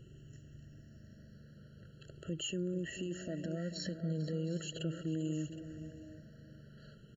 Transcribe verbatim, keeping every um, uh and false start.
Почему фифа двадцать не дает штрафные?